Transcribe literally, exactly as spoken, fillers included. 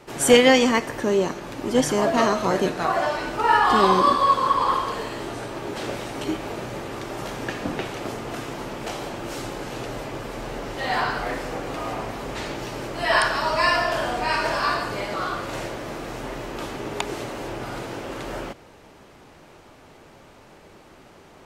写着也还可以啊，我觉得写的拍还好一点。对。